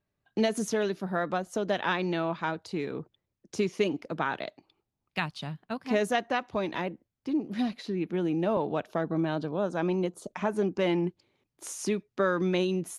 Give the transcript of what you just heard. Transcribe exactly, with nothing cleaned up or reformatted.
necessarily for her, but so that I know how to to think about it. Gotcha. Okay. Because at that point, I didn't actually really know what fibromyalgia was. I mean, it hasn't been super main